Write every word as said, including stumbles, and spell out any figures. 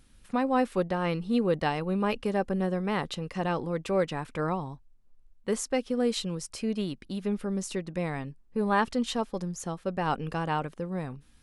If my wife would die and he would die, we might get up another match and cut out Lord George after all. This speculation was too deep even for Mister de Baron, who laughed and shuffled himself about and got out of the room.